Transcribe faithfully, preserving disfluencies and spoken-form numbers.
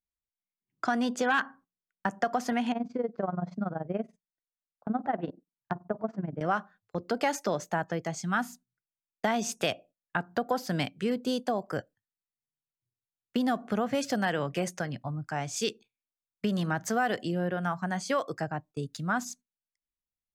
こんにちは。アットコスメ編集長の篠田です。この度、アットコスメでは、ポッドキャストをスタートいたします。題して、アットコスメビューティートーク。美のプロフェッショナルをゲストにお迎えし、美にまつわるいろいろなお話を伺っていきます。